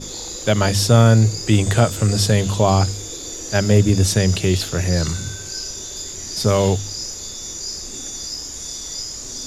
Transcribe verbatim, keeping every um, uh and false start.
that my son, being cut from the same cloth, that may be the same case for him. So